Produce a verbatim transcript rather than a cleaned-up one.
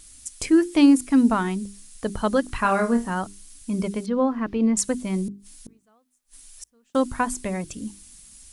Two things combined, the public power without, individual happiness within, results social prosperity.